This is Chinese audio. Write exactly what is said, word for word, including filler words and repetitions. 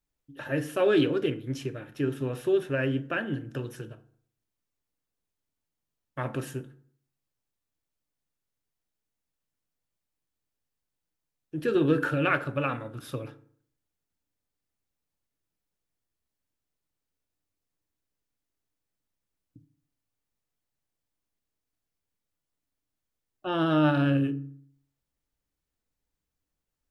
还稍微有点名气吧，就是说说出来一般人都知道。啊，不是，就是不是可辣可不辣嘛，不是说了。啊、